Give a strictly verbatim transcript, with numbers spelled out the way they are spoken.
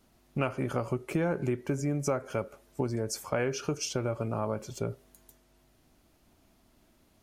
Nach ihrer Rückkehr lebte sie in Zagreb, wo sie als freie Schriftstellerin arbeitete.